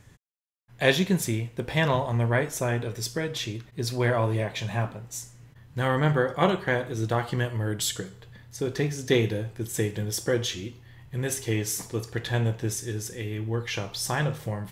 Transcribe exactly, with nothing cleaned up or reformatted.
As you can see, the panel on the right side of the spreadsheet is where all the action happens. Now remember, AutoCrat is a document merge script, so it takes data that's saved in a spreadsheet. In this case, let's pretend that this is a workshop sign-up form